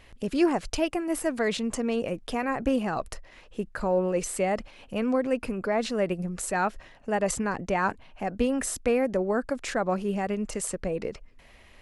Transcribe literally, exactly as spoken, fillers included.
"If you have taken this aversion to me, it cannot be helped," he coldly said, inwardly congratulating himself, let us not doubt, at being spared the work of trouble he had anticipated.